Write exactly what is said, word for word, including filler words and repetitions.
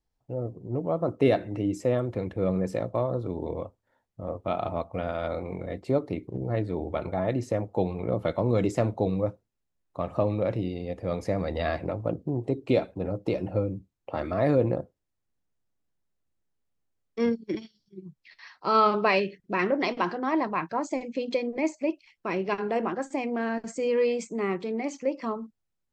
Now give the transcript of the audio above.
Ờ, lúc đó còn tiện thì xem, thường thường thì sẽ có rủ ờ, vợ, hoặc là ngày trước thì cũng hay rủ bạn gái đi xem cùng, nhưng mà phải có người đi xem cùng cơ. Còn không nữa thì thường xem ở nhà thì nó vẫn tiết kiệm, thì nó tiện hơn, thoải mái hơn nữa. Ừ, ừ, ừ. Ờ, vậy bạn lúc nãy bạn có nói là bạn có xem phim trên Netflix. Vậy gần đây bạn có xem ờ, series nào trên Netflix không?